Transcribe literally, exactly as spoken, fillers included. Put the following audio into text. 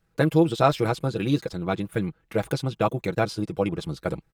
تٔمۍ تھوٚو زٕ ساس شُراہَس منٛز ریلیز گژھن واجیٚنۍ فلم ٹریفکس منٛز ڈاکو کردار سۭتۍ بالی ووڈس منٛز قدم۔